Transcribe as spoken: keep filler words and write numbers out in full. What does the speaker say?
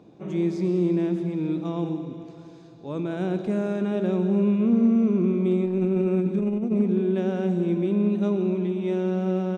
معجزين في الأرض وما كان لهم من دون الله من أولياء